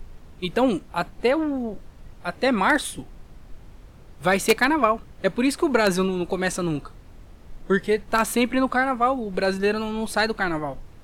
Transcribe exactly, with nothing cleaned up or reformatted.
Então, até o até março vai ser carnaval. É por isso que o Brasil não, não começa nunca. Porque tá sempre no carnaval. O brasileiro não, não sai do carnaval.